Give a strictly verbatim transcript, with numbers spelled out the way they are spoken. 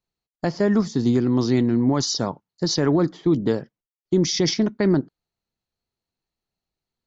A taluft d yilmeẓyen n wassaɣ, taserwalt tuddar, timeccacin qqiment.